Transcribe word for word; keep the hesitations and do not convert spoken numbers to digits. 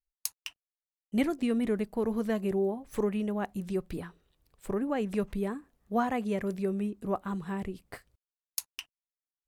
Nĩ rũthiomi rũrĩkũ rũhũthagĩrwo bũrũri-inĩ wa Ethiopia? Bũrũri wa Ethiopia waragia rũthiomi rwa Amharic.